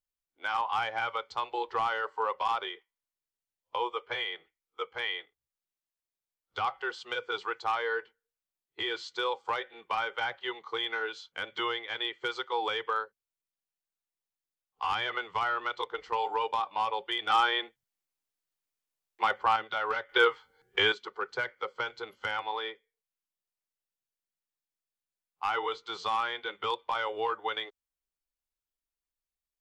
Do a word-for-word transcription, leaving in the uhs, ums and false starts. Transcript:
Now I have a tumble dryer for a body. Oh, the pain, the pain. Doctor Smith is retired. He is still frightened by vacuum cleaners and doing any physical labor. I am Environmental Control Robot Model B nine. My prime directive is to protect the Fenton family. I was designed and built by award-winning